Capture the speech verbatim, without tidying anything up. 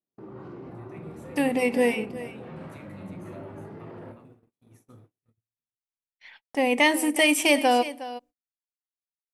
对对对对，但是这一切的